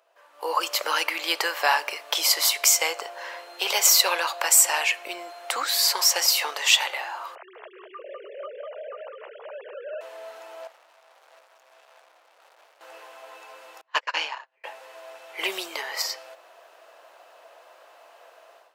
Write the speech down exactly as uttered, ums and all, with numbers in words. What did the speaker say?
au rythme régulier de vagues qui se succèdent et laissent sur leur passage une douce sensation de chaleur. Agréable, lumineuse.